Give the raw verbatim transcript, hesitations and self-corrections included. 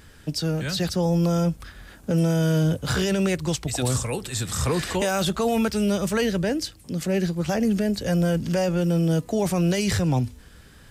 Want uh, ja? het is echt wel een, uh, een uh, gerenommeerd gospelkoor. Is het groot? Is het groot koor? Ja, ze komen met een, een volledige band. Een volledige begeleidingsband. En uh, wij hebben een uh, koor van negen man.